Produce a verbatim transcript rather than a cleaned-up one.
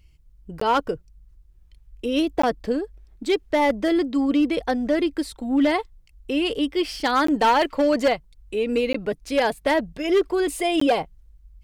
गाह्कः "एह् तत्थ जे पैदल दूरी दे अंदर इक स्कूल ऐ, एह् इक शानदार खोज ऐ। एह् मेरे बच्चे आस्तै बिलकुल स्हेई ऐ।